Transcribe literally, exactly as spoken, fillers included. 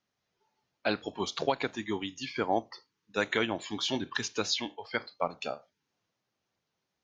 Elle propose trois catégories différentes d'accueil en fonction des prestations offertes par les caves.